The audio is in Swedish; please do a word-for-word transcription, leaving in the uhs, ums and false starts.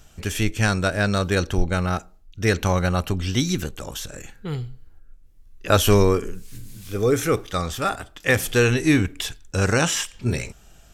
Det fick hända en av deltagarna, deltagarna tog livet av sig. Mm. Alltså, det var ju fruktansvärt. Efter en utröstning.